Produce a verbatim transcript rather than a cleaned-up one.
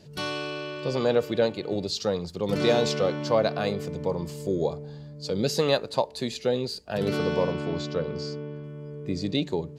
Doesn't matter if we don't get all the strings, but on the downstroke, try to aim for the bottom four. So missing out the top two strings, aiming for the bottom four strings. There's your D chord.